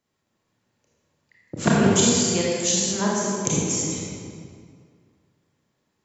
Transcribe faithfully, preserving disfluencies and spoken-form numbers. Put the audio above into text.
включи свет в шестнадцать тридцать